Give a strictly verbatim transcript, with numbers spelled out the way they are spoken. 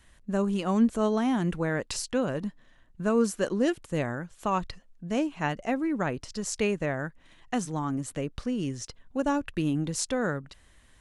Though he owned the land where it stood, those that lived there thought they had every right to stay there as long as they pleased, without being disturbed.